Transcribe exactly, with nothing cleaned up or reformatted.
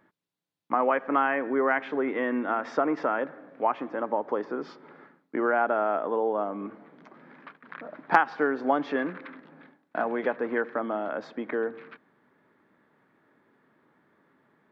My wife and I, we were actually in uh, Sunnyside, Washington, of all places. We were at a, a little um, pastor's luncheon. Uh, we got to hear from a, a speaker.